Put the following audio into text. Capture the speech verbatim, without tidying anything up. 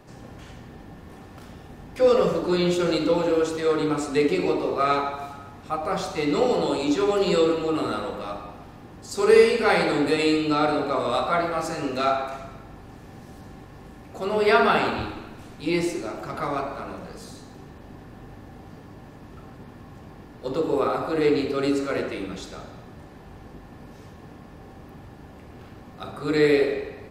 今日の福音書に登場しております出来事が果たして脳の異常によるものなのか、それ以外の原因があるのかは分かりませんが、この病にイエスが関わったのです。男は悪霊に取りつかれていました。悪霊